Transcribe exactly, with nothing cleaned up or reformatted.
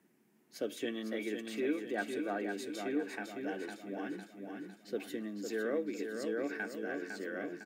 Substituting in negative two, the absolute value is two, half of that is one. Substituting in zero, we get zero, half of that is zero.